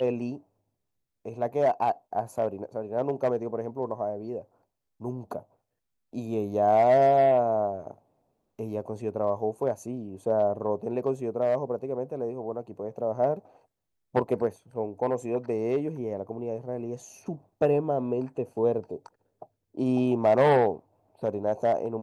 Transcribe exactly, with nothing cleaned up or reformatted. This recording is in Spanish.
Ellie es la que a, a- a Sabrina, Sabrina nunca metió, por ejemplo, una hoja de vida. Nunca. Y ella, ella consiguió trabajo, fue así. O sea, Rotten le consiguió trabajo prácticamente, le dijo, bueno, aquí puedes trabajar, porque pues son conocidos de ellos y la comunidad israelí es supremamente fuerte. Y, mano, Sabrina está en un